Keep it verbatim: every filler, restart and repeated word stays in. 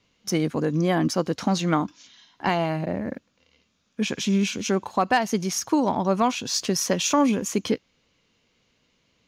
c'est pour devenir une sorte de transhumain. Euh, je ne crois pas à ces discours. En revanche, ce que ça change, c'est que